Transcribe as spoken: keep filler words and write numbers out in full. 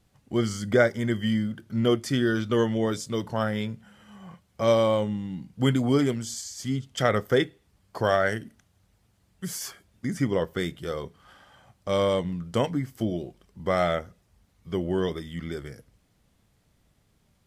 was got interviewed. No tears, no remorse, no crying. Um, Wendy Williams, she tried to fake cry. These people are fake, yo. Um, don't be fooled by the world that you live in.